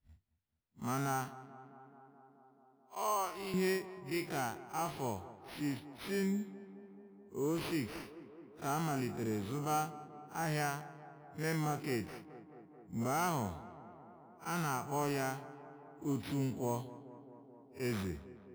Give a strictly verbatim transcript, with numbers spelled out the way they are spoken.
mana ọ ihe dịka afọ fifteen oh six ka a malitere zụba ahịa Main Market. Mgbe ahụ, a na-akpọ ya Otu Nkwọ Eze.